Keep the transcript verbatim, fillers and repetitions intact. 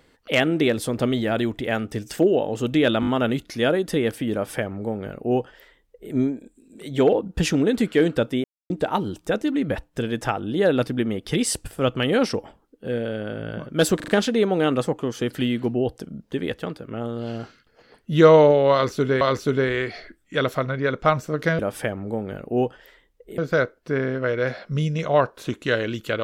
en del som Tamiya hade gjort i en till två och så delar man den ytterligare i tre, fyra, fem gånger. Och jag personligen tycker jag inte att det är inte alltid att det blir bättre detaljer eller att det blir mer krisp för att man gör så. Uh, men så kanske det är många andra saker också i flyg och båt, det vet jag inte. Men, uh... Ja, alltså det, alltså det i alla fall när det gäller pansar kan jag... Fem gånger. Och jag säger att, vad är det? Mini Art tycker jag är likadant.